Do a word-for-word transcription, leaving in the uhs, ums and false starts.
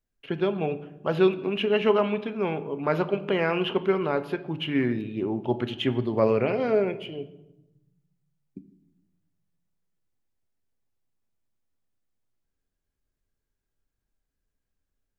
Pedro é bom. Mas eu não cheguei a jogar muito ele não, mas acompanhar nos campeonatos. Você curte o competitivo do Valorant?